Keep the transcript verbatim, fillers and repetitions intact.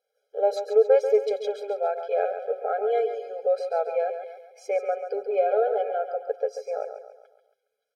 Los clubes de Checoslovaquia, Rumania y Yugoslavia se mantuvieron en la competición.